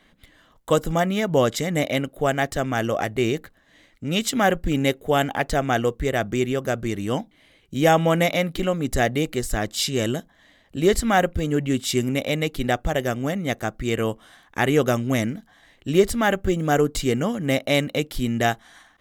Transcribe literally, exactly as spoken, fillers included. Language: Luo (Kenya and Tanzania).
Koth manie boche ne en kwan atamalo adek, ng'ich mar pi ne kwan atamalo piero abiriyo gabiriyo, yamo ne en kilomita adek e saa achiel, liet mar piny odiechieng' ne en e kind apar gang'wen nyaka piero ariyo gang'wen, liet mar piny mar otieno ne en e kind